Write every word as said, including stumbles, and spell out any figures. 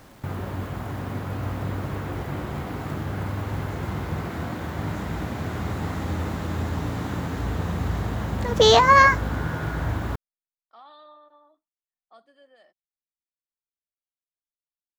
别啊！哦，哦，对对对。